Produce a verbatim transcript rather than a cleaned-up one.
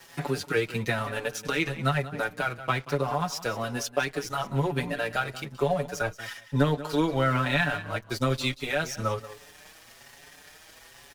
was breaking down, and it's late at night, and I've got to bike to the hostel, and this bike is not moving, and I got to keep going because I have no clue where I am. Like, there's no G P S, no